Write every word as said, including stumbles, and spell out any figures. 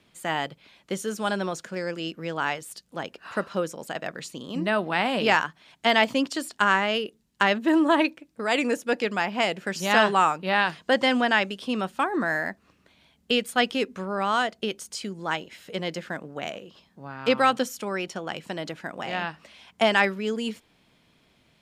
said, this is one of the most clearly realized, like, proposals I've ever seen. No way. Yeah. And I think just I, I've been, like, writing this book in my head for yeah. so long. Yeah. But then when I became a farmer, it's like it brought it to life in a different way. Wow. It brought the story to life in a different way. Yeah. And I really